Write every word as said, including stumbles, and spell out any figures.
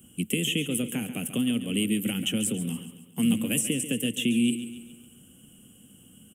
Itt térség az a Kárpát-kanyarban lévő Vrancsa zóna. Annak a veszélyeztetettségi